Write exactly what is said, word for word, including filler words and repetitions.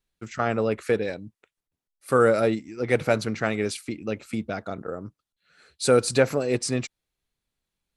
of trying to like fit in for a like a defenseman trying to get his feet like feet back under him. So it's definitely it's an interesting